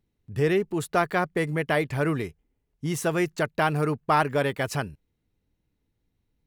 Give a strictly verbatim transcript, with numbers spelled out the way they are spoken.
धेरै पुस्ताका पेग्मेटाइटहरूले यी सबै चट्टानहरू पार गरेका छन्।